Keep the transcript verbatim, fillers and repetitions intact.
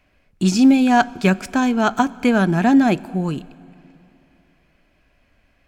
いじめや虐待はあってはならない行為。